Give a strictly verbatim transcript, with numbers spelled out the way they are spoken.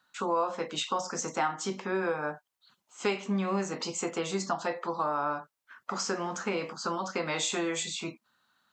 show-off, et puis je pense que c'était un petit peu euh, fake news, et puis que c'était juste en fait pour, euh, pour se montrer, pour se montrer. Mais je, je suis